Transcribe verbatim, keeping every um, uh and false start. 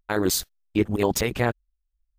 Iris, it will take a.